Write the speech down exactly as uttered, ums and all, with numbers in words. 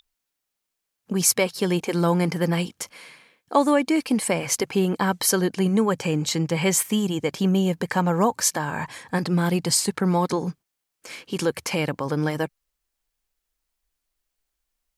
We speculated long into the night, although I do confess to paying absolutely no attention to his theory that he may have become a rock star and married a supermodel. He'd look terrible in leather.